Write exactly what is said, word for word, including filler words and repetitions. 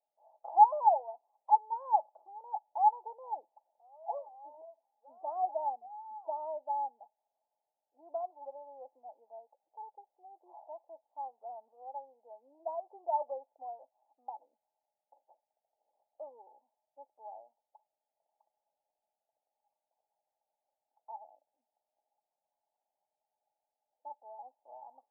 Cole! Enough! Can it? Oh my goodness! Oh, die then! Die then! Your mom's literally looking at you like, but I just made these breakfast problems. What are you doing? Now you can go waste more money. Ooh, this boy. Alright. That boy, I swear, I'm